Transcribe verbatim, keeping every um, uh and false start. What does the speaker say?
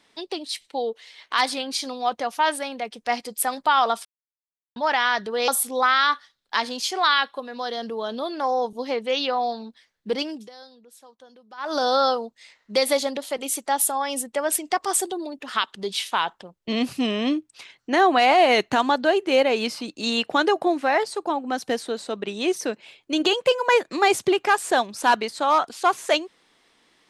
Ontem, tipo, a gente num hotel fazenda aqui perto de São Paulo, namorado, eles lá, a gente lá comemorando o Ano Novo, o Réveillon, brindando, soltando balão, desejando felicitações. Então, assim, tá passando muito rápido, de fato. Uhum. Não, é, tá uma doideira isso. E quando eu converso com algumas pessoas sobre isso, ninguém tem uma, uma explicação, sabe? Só, só sente.